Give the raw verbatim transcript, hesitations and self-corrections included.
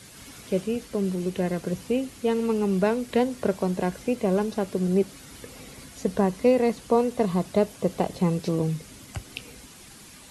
Jadi pembuluh darah bersih yang mengembang dan berkontraksi dalam satu menit sebagai respon terhadap detak jantung.